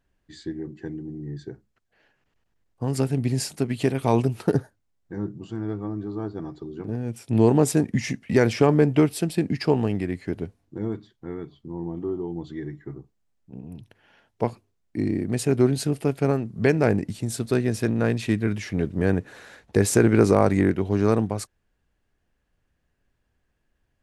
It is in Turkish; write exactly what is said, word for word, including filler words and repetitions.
hissediyorum kendimi niyeyse. Ama zaten birinci sınıfta bir kere kaldın. Evet, bu sene de kalınca zaten atılacağım. Evet. Normal sen üç yani şu an ben dörtsem senin üç olman gerekiyordu. Evet, evet. Normalde öyle olması gerekiyordu. Hmm. Bak e, mesela dördüncü sınıfta falan ben de aynı ikinci sınıftayken senin aynı şeyleri düşünüyordum. Yani dersleri biraz ağır geliyordu. Hocaların baskı